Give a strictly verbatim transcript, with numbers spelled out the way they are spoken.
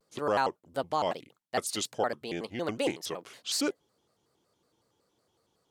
throughout the body. That's just part of being a human being. So sit.